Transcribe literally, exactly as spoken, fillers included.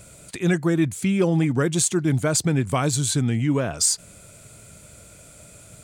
Integrated fee-only registered investment advisors in the U S